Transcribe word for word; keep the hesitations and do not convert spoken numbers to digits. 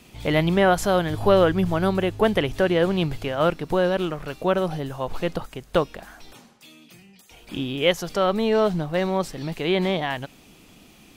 El anime basado en el juego del mismo nombre cuenta la historia de un investigador que puede ver los recuerdos de los objetos que toca. Y eso es todo, amigos, nos vemos el mes que viene. Ah, no.